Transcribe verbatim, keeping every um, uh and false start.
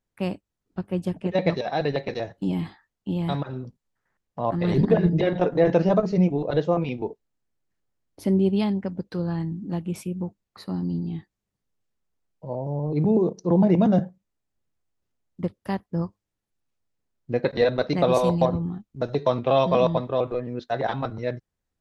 pakai pakai jaket. Jaket ya, ada jaket ya. Iya, iya. Aman. Oke, aman, ibu kan aman. diantar diantar siapa ke sini, Bu? Ada suami, Ibu? Sendirian kebetulan, lagi sibuk suaminya. Oh, ibu rumah di mana? Dekat, Dok. Dekat ya, berarti Dari kalau sini kon rumah. berarti kontrol kalau Mm-mm. kontrol dua minggu sekali aman ya.